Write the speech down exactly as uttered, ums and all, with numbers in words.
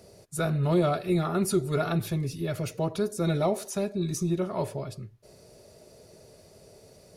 Sein neuer, enger Anzug wurde anfänglich eher verspottet, seine Laufzeiten ließen jedoch aufhorchen.